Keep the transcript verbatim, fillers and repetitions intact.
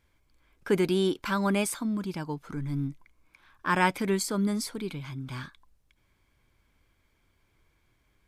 그들이 방언의 선물이라고 부르는 알아들을 수 없는 소리를 한다.